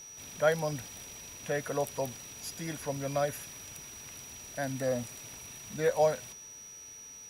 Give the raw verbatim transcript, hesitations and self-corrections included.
Diamond take a lot of steel from your knife, and uh, they are